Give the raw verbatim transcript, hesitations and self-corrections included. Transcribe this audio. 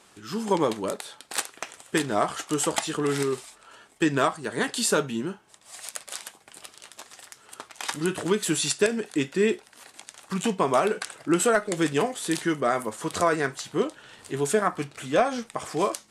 J'ouvre ma boîte. Peinard, je peux sortir le jeu. Peinard, il n'y a rien qui s'abîme. J'ai trouvé que ce système était plutôt pas mal. Le seul inconvénient, c'est que bah, faut travailler un petit peu. Et il faut faire un peu de pliage, parfois.